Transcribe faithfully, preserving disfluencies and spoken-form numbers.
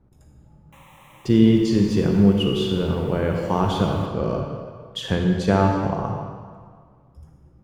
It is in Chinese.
第一季节目主持人为花生和陈嘉华。